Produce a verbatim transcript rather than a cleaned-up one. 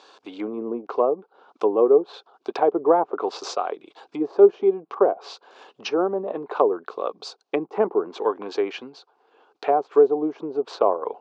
the Union League Club, the Lotos, the Typographical Society, the Associated Press, German and colored clubs, and temperance organizations passed resolutions of sorrow